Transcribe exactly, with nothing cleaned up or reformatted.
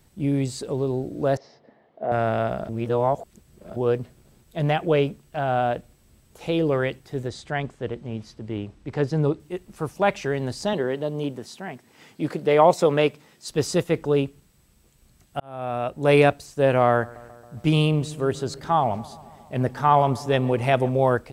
use a little less uh, wood, and that way uh, tailor it to the strength that it needs to be. Because in the it, for flexure in the center, it doesn't need the strength. You could. They also make specifically uh, layups that are beams versus columns, and the columns then would have a more